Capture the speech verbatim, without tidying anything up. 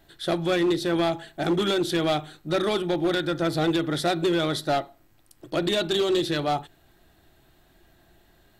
सबवाहिनी सेवा, एम्ब्युलन्स सेवा, दररोज बपोरे तथा सांजे प्रसादनी व्यवस्था, पदयात्रीओनी सेवा।